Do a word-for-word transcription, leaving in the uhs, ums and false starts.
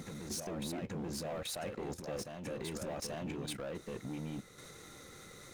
the bizarre, the, cycle, the bizarre cycle that is Los Angeles, that, right? that, is Los Angeles, right? That we need